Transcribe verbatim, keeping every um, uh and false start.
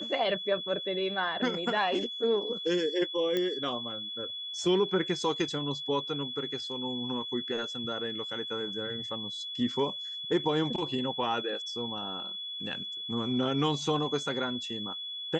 surfi a Porte dei Marmi, dai, su. E, e poi, no, ma solo perché so che c'è uno spot, non perché sono uno a cui piace andare in località del genere, mi fanno schifo. E poi un pochino qua adesso, ma niente, non, non sono questa gran cima. Te